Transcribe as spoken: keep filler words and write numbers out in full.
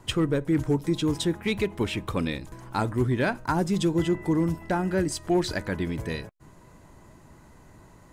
বছরব্যাপী ভর্তি চলছে ক্রিকেট প্রশিক্ষণে। আগ্রহীরা আজই যোগাযোগ করুন টাঙ্গাইল স্পোর্টস একাডেমিতে।